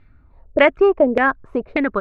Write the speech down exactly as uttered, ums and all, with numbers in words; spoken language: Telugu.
ప్రత్యేకంగా శిక్షణ